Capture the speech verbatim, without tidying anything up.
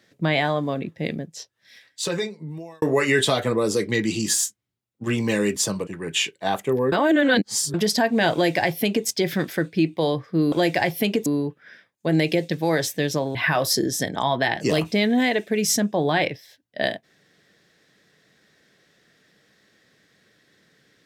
my alimony payments. So I think more what you're talking about is like maybe he's remarried somebody rich afterward. Oh, no, no. I'm just talking about like, I think it's different for people who like, I think it's who, when they get divorced, there's a houses and all that. Yeah. Like Dan and I had a pretty simple life. Uh,